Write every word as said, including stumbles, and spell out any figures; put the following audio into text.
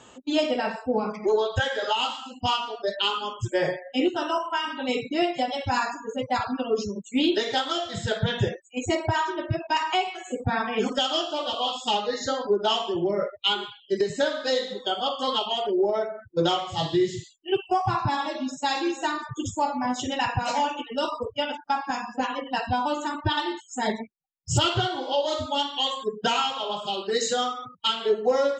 de la foi. We will take the last two parts of the armor today. Et nous allons prendre les deux dernières parties de cette armure aujourd'hui. They cannot be separated. Et cette partie ne peut pas être séparée. You cannot talk about salvation without the word. And in the same way, you cannot talk about the word without salvation. Nous ne pouvons pas parler du salut sans toutefois mentionner la parole. Et de l'autre côté, on ne peut pas parler de la parole sans parler du salut. Satan will always want us to doubt our salvation and the word